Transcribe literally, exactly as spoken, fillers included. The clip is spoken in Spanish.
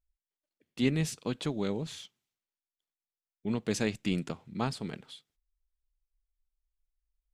Tienes ocho huevos, uno pesa distinto, más o menos.